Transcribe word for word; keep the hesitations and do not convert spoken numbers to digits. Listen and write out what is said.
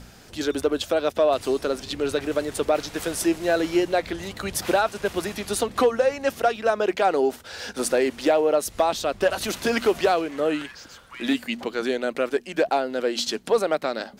żeby zdobyć fraga w pałacu. Teraz widzimy, że zagrywa nieco bardziej defensywnie, ale jednak Liquid sprawdza te pozycje i to są kolejne fragi dla Amerykanów. Zostaje biały oraz Pasza, teraz już tylko biały, no i Liquid pokazuje naprawdę idealne wejście, pozamiatane.